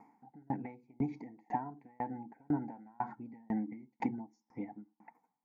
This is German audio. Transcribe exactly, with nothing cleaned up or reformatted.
Daten, welche nicht entfernt werden, können danach wieder im Bild genutzt werden.